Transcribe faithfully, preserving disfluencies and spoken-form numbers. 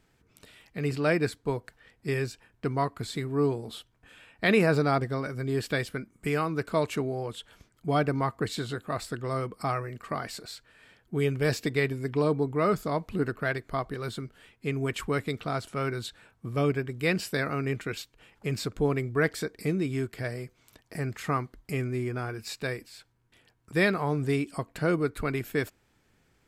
And his latest book is Democracy Rules. And he has an article at the New Statesman, Beyond the Culture Wars, Why Democracies Across the Globe Are in Crisis. We investigated the global growth of plutocratic populism in which working-class voters voted against their own interest in supporting Brexit in the U K and Trump in the United States. Then on the October twenty-fifth